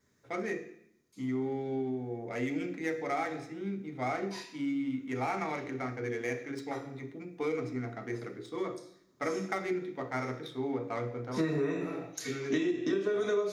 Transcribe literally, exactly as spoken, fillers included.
fazer. E o... aí um cria coragem, assim, e vai, e, e lá na hora que ele tá na cadeira elétrica, eles colocam, tipo, um pano, assim, na cabeça da pessoa, pra não ficar vendo, tipo, a cara da pessoa, tal, enquanto ela... Uhum. E, e eu já vi um negócio